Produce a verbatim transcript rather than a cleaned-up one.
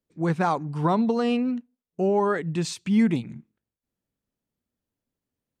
without grumbling or disputing.